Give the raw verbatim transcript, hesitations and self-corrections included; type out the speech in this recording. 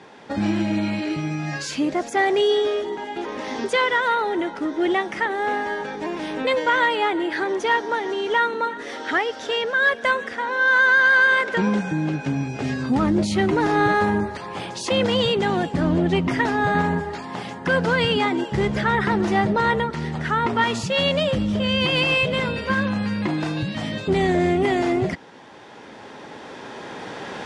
Shirapsani jarao no kubulangkha nang bayani hamjak mani langma hai khema tongkha wan shama shimino torkha kuboyani kuthar hamjak mano khabai shini khenamba